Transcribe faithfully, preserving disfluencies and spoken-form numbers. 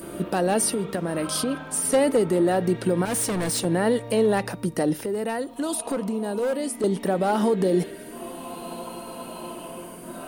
El Palacio Itamaraty, sede de la diplomacia nacional en la capital federal, los coordinadores del trabajo del